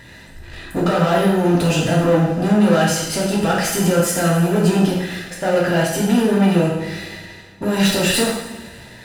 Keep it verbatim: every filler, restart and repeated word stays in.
Уговаривала он тоже добром, не умилась, всякие пакости делать стала, не деньги стала красть и била у нее. Ой, что ж, все